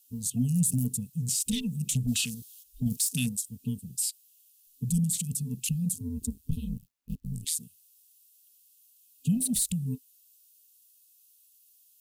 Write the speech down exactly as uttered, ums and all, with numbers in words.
As Wells noted, instead of retribution, he extends forgiveness, demonstrating the transformative power of mercy. Joseph's story